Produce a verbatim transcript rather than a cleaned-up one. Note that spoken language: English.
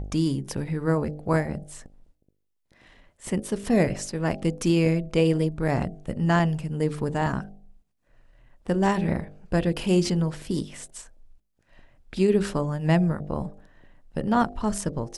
deeds or heroic words. Since the first are like the dear daily bread that none can live without, the latter but occasional feasts, beautiful and memorable, but not possible